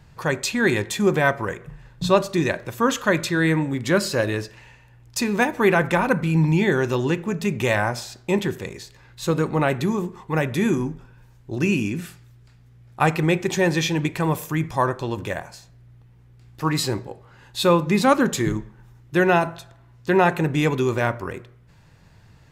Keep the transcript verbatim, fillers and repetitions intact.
criteria to evaporate. So let's do that. The first criterion we've just said is, to evaporate, I've got to be near the liquid to gas interface so that when I do, when I do leave, I can make the transition and become a free particle of gas. Pretty simple. So these other two, they're not, they're not going to be able to evaporate.